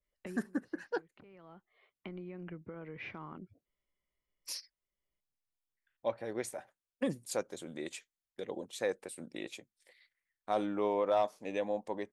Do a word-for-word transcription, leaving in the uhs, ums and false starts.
a younger sister Kayla, and a younger brother Sean. Ok, questa è sette su dieci, te lo con- sette su dieci. Allora, vediamo un pochettino.